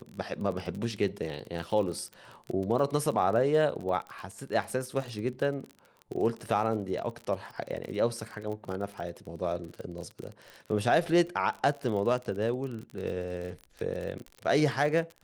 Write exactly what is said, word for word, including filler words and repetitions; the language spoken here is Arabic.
بحب ما بحبوش جدا يعني يعني خالص. ومره اتنصب عليا وحسيت احساس وحش جدا، وقلت فعلا دي اكتر ح... يعني دي اوسخ حاجه ممكن اعملها في حياتي، موضوع ال- النصب ده. فمش عارف ليه اتعقدت من موضوع التداول آه، في في اي حاجه